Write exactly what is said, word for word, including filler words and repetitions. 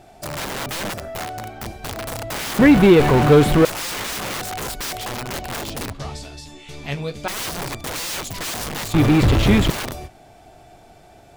Free vehicle goes through process, and with thousands of S U Vs to choose from.